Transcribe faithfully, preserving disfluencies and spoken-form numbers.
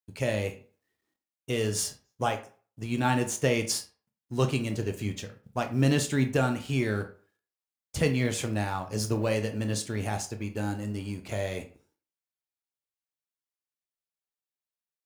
okay, is like the United States looking into the future. Like ministry done here ten years from now is the way that ministry has to be done in the U K